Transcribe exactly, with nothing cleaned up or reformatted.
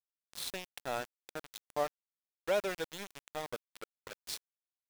At the same time, it becomes part rather an amusing comedy for the critics.